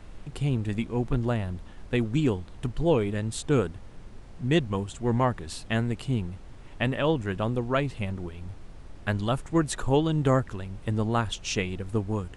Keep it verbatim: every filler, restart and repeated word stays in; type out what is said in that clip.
They came to the open land. They wheeled, deployed, and stood. Midmost were Marcus and the king, and Eldred on the right-hand wing, and leftwards Colin darkling in the last shade of the wood.